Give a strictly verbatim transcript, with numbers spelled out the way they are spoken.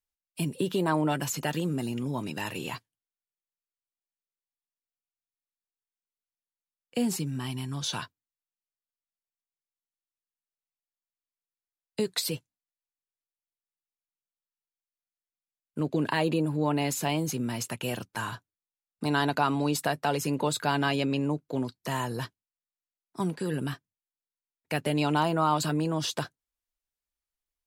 En ikinä unohda sitä rimmelin luomiväriä. Ensimmäinen osa. Yksi. Nukun äidin huoneessa ensimmäistä kertaa. En ainakaan muista, että olisin koskaan aiemmin nukkunut täällä. On kylmä. Käteni on ainoa osa minusta.